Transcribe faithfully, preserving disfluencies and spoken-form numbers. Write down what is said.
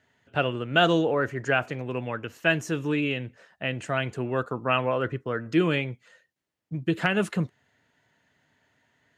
pedal to the metal, or if you're drafting a little more defensively and and trying to work around what other people are doing, be kind of comp-